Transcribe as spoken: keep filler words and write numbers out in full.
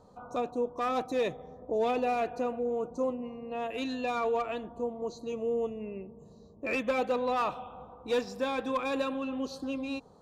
حق تقاته ولا تموتن إلا وأنتم مسلمون. عباد الله، يزداد ألم المسلمين